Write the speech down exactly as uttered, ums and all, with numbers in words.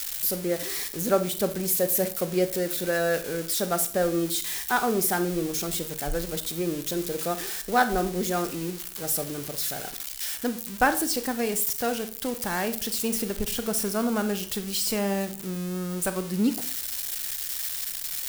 sobie zrobić top listę cech kobiety, które y, trzeba spełnić, a oni sami nie muszą się wykazać właściwie niczym, tylko ładną buzią i zasobnym portfelem. No, bardzo ciekawe jest to, że tutaj w przeciwieństwie do pierwszego sezonu mamy rzeczywiście mm, zawodników,